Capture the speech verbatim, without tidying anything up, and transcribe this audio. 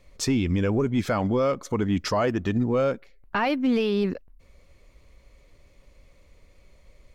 team? You know, what have you found works? What have you tried that didn't work? I believe